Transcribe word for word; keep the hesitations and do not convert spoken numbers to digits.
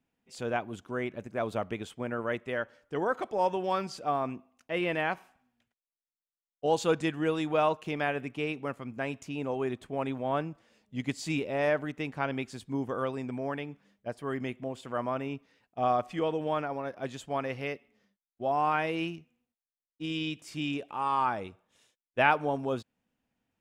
So that was great. I think that was our biggest winner right there. There were a couple other ones. Um, A N F also did really well. Came out of the gate, went from nineteen all the way to twenty-one. You could see everything kind of makes us move early in the morning. That's where we make most of our money. Uh, a few other one I want. I just want to hit Y E T I. That one was